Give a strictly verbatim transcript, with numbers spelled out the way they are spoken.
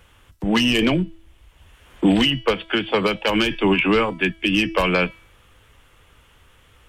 Oui et non. Oui, parce que ça va permettre aux joueurs d'être payés par la